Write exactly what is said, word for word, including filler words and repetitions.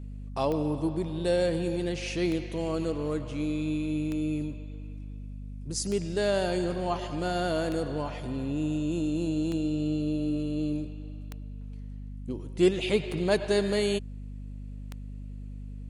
أعوذ بالله من الشيطان الرجيم. بسم الله الرحمن الرحيم. يؤتي الحكمة من